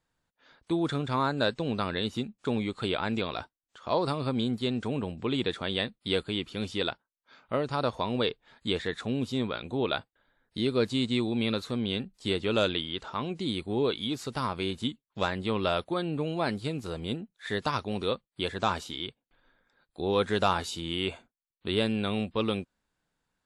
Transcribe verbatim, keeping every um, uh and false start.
都城长安的动荡人心终于可以安定了，朝堂和民间种种不利的传言也可以平息了，而他的皇位也是重新稳固了。一个籍籍无名的村民解决了李唐帝国一次大危机，挽救了关中万千子民，是大功德，也是大喜。国之大喜，焉能不论